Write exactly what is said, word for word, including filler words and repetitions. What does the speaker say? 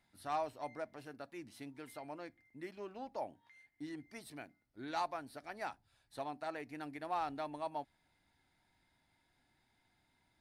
Sa House of Representatives, hinggil sa umano'y nilulutong impeachment laban sa kanya. Samantala, itinanggi naman ng mga